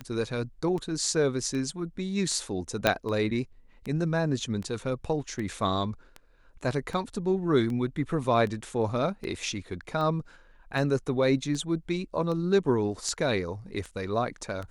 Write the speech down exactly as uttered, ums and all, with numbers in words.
so that her daughter's services would be useful to that lady in the management of her poultry farm, that a comfortable room would be provided for her if she could come, and that the wages would be on a liberal scale if they liked her.